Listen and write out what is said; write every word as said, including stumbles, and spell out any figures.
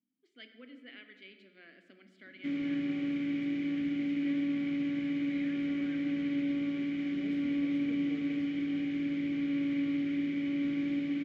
Like, what is the average age of uh, someone starting out?